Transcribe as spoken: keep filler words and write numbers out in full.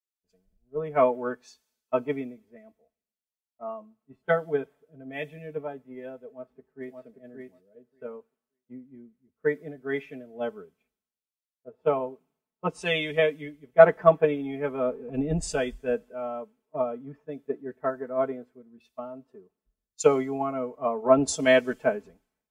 Really how it works, I'll give you an example. Um, you start with an imaginative idea that wants to create wants some to energy, create, right? So you, you, you create integration and leverage. Uh, so let's say you have, you, you've got a company and you have a, an insight that uh, uh, you think that your target audience would respond to. So you want to uh, run some advertising.